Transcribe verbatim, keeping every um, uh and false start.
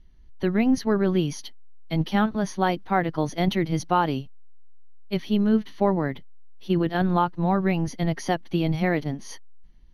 The rings were released, and countless light particles entered his body. If he moved forward, he would unlock more rings and accept the inheritance.